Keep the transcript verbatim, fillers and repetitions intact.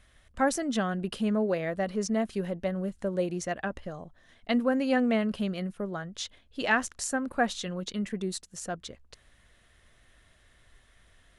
Parson John became aware that his nephew had been with the ladies at Uphill, and when the young man came in for lunch, he asked some question which introduced the subject.